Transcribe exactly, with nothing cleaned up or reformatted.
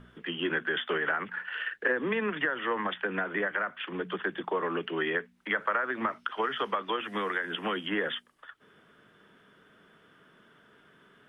τι γίνεται στο Ιράν. Ε, μην βιαζόμαστε να διαγράψουμε το θετικό ρόλο του Ο Η Ε. Για παράδειγμα, χωρίς τον Παγκόσμιο Οργανισμό Υγείας,